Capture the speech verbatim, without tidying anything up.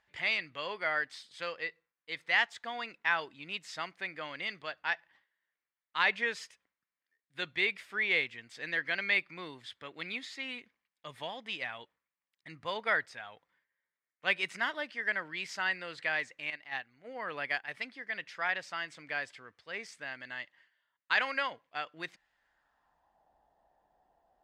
paying Bogaerts. So it, if that's going out, you need something going in. But I, I just, the big free agents, and they're going to make moves. But when you see Eovaldi out and Bogaerts out, like, it's not like you're going to re-sign those guys and add more. Like, I, I think you're going to try to sign some guys to replace them. And I, I don't know. Uh, with